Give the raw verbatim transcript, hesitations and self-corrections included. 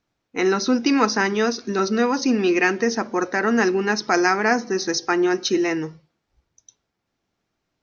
En los últimos años, los nuevos inmigrantes aportaron algunas palabras de su español chileno.